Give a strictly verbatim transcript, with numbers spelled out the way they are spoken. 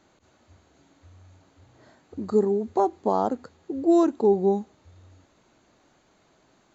группа парк горького